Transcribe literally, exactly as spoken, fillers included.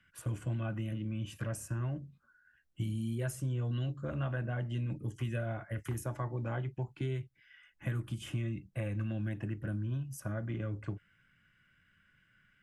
Sou formado em administração e assim, eu nunca, na verdade, nu- eu fiz a, eu fiz essa faculdade porque era o que tinha é, no momento ali para mim, sabe? É o que eu